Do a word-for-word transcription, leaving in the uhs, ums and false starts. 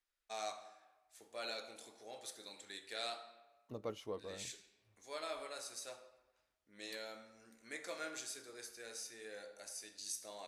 Ah, faut pas aller à contre-courant parce que dans tous les cas, On n'a pas le choix, quoi. les Ouais. ch- voilà, voilà, c'est ça. Mais, euh, mais quand même, j'essaie de rester assez, euh, assez distant